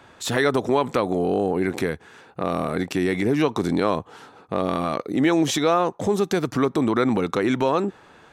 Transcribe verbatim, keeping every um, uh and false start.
자기가 더 고맙다고 이렇게 아, 이렇게 얘기를 해주었거든요. 아, 임영웅 씨가 콘서트에서 불렀던 노래는 뭘까? 일 번